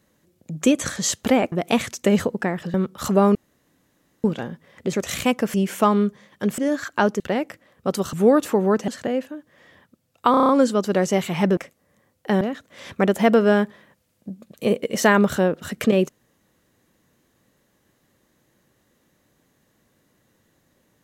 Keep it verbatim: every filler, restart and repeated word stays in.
dit gesprek we echt tegen elkaar gewoon voeren. Een soort gekke van een vlug oud gesprek, wat we woord voor woord hebben geschreven. Alles wat we daar zeggen, heb ik gezegd. Uh, maar dat hebben we uh, samen ge, gekneed.